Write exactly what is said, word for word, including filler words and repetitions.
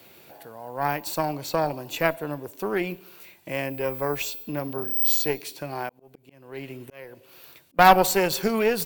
All right, Song of Solomon, chapter number three, and uh, verse number six tonight. We'll begin reading there. The Bible says, "Who is